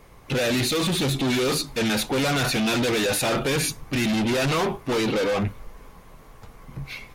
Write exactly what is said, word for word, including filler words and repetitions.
Realizó sus estudios en la Escuela Nacional de Bellas Artes Prilidiano Pueyrredón.